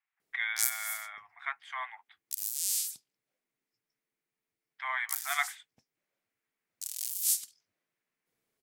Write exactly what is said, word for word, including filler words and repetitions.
ما خدتش ولا نقطة. طيب اسألك